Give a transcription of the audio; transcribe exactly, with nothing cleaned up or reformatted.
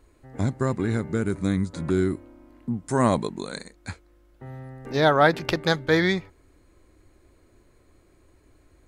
I probably have better things to do. Probably. Yeah, right? To kidnap baby?